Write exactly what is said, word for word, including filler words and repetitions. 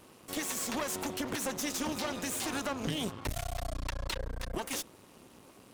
Kesi siwezi kukimbiza jiji, who run this city than me. Wakish